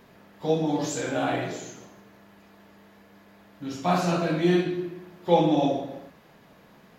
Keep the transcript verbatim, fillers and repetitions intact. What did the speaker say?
¿cómo será eso? Nos pasa también como